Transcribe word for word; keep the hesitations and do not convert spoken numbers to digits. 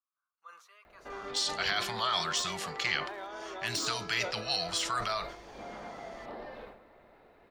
a half a mile or so from camp, and so bait the wolves for about